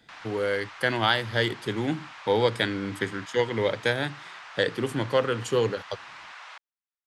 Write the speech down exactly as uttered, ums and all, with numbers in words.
وكانوا عاي هيقتلوه وهو كان في الشغل وقتها، هيقتلوه في مقر الشغل حت